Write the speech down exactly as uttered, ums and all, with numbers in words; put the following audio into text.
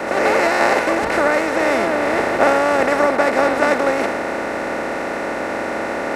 Crazy. Uh, and everyone back home's ugly.